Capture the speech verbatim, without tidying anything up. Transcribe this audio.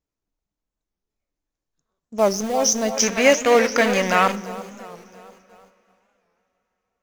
возможно тебе только не нам